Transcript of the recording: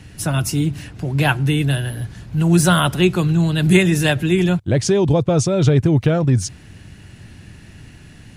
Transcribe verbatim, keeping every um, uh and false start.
sentier pour garder le, nos entrées, comme nous, on aime bien les appeler, là. L'accès aux droits de passage a été au cœur des